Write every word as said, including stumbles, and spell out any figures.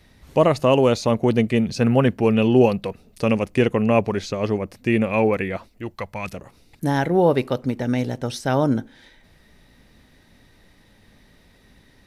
Parasta alueessa on kuitenkin sen monipuolinen luonto, sanovat kirkon naapurissa asuvat Tiina Auer ja Jukka Paatero. Nämä ruovikot, mitä meillä tuossa on,